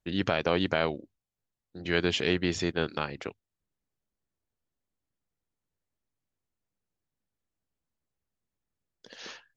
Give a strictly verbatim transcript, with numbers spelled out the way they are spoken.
一百到一百五，你觉得是 A、B、C 的哪一种？